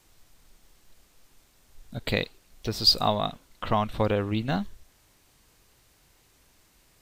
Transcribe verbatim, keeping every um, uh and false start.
Okay, this is our crown for the arena.